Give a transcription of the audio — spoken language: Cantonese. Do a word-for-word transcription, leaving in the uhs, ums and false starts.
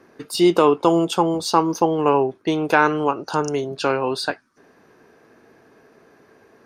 知道東涌深豐路邊間雲吞麵最好食